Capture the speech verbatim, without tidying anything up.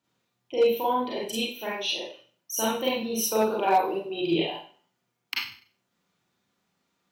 They formed a deep friendship, something he spoke about with media.